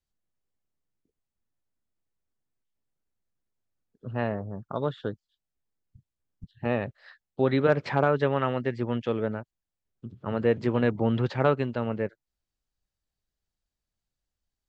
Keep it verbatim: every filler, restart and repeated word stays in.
হ্যাঁ হ্যাঁ, অবশ্যই। হ্যাঁ, পরিবার ছাড়াও যেমন আমাদের জীবন চলবে না, আমাদের জীবনের বন্ধু ছাড়াও কিন্তু আমাদের